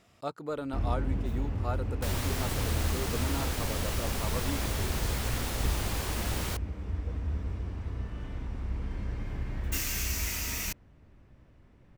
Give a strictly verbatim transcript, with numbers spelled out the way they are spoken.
ಅಕ್ಬರನ ಆಳ್ವಿಕೆಯು ಭಾರತದ ಇತಿಹಾಸದ ಮೇಲೆ ಗಮನಾರ್ಹವಾದ ಪ್ರಭಾವ ಬೀರಿತು.